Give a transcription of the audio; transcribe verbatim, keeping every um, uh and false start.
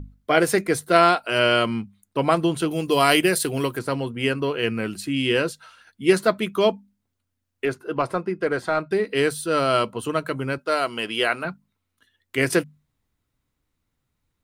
parece que está um, tomando un segundo aire, según lo que estamos viendo en el C E S, y esta pick-up es bastante interesante, es uh, pues una camioneta mediana, que es el